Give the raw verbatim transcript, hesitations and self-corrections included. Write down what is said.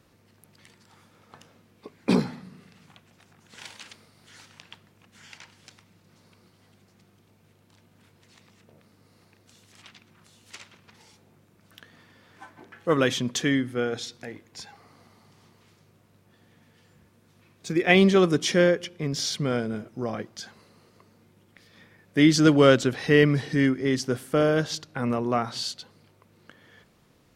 Revelation two, verse eight. To the angel of the church in Smyrna write, these are the words of him who is the first and the last,